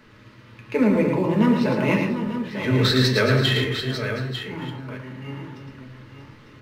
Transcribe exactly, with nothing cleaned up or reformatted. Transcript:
Give me a ring calling numbers up here. Your sister, isn't she?